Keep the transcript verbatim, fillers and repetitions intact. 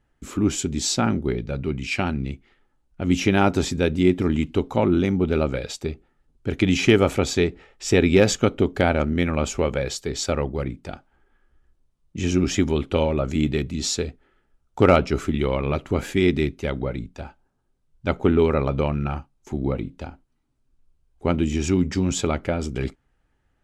il flusso di sangue da dodici anni, avvicinatasi da dietro gli toccò il lembo della veste, perché diceva fra sé: se riesco a toccare almeno la sua veste sarò guarita. Gesù si voltò, la vide e disse: coraggio figliuola, la tua fede ti ha guarita. Da quell'ora la donna fu guarita. Quando Gesù giunse alla casa del